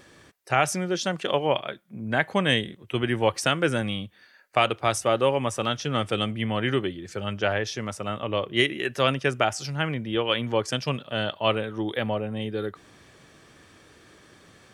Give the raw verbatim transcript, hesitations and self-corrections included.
ترس اینو داشتم که آقا نکنه تو بری واکسن بزنی فردا پس فردا آقا مثلا چه میدونم فلان بیماری رو بگیری، فلان جهش، مثلا حالا یه اتفاقی که از بحثشون همین دیگه، آقا این واکسن چون آره رو ام آر ان ای داره